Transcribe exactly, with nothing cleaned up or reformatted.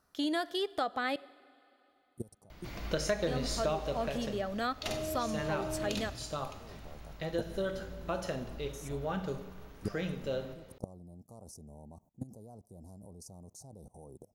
किनकि तपाई The second is stop the pattern. Stand up, stop. And the third button, if you want to bring the karsinooma, minkä jälkeen hän oli saanut sädehoidon.